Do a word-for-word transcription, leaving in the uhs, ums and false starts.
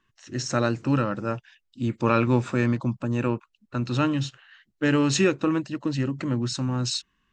está a la altura, ¿verdad? Y por algo fue mi compañero tantos años. Pero sí, actualmente yo considero que me gusta más